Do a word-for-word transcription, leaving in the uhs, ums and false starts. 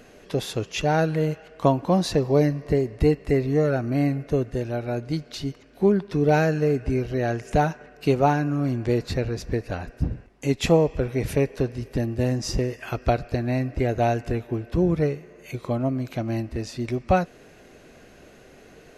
sociale con conseguente deterioramento delle radici culturali di realtà che vanno invece rispettate. E ciò per effetto di tendenze appartenenti ad altre culture economicamente sviluppate.